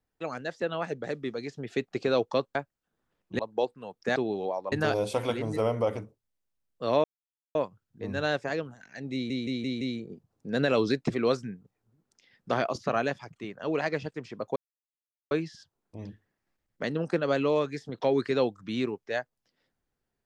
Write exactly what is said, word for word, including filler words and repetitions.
عن نفسي انا واحد بحب يبقى جسمي فت كده وقطع بطن وبتاع وعضلات. شكلك من زمان بقى كده. اه اه لان انا في حاجه من عندي ان انا لو زدت في الوزن ده هيأثر عليا في حاجتين. اول حاجه شكلي مش هيبقى كويس، مع ان ممكن ابقى اللي هو جسمي قوي كده وكبير وبتاع،